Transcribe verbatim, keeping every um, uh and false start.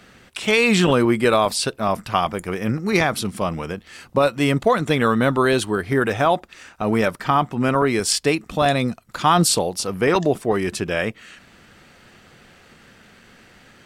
Occasionally we get off off topic, and we have some fun with it. But the important thing to remember is we're here to help. Uh, we have complimentary estate planning consults available for you today.